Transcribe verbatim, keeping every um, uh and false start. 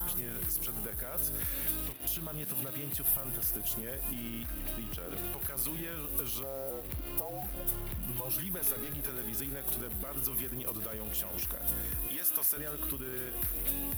sprzed dekad, to trzyma mnie to w napięciu fantastycznie i Reacher pokazuje, że są możliwe zabiegi telewizyjne, które bardzo wiernie oddają książkę. Jest to serial, który